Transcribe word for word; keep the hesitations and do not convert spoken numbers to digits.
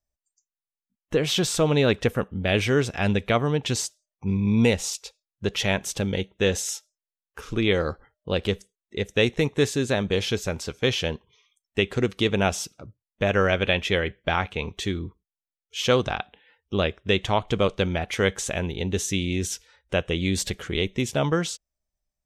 there's just so many like different measures, and the government just missed the chance to make this clear. Like if if they think this is ambitious and sufficient, they could have given us a better evidentiary backing to show that. Like they talked about the metrics and the indices that they use to create these numbers.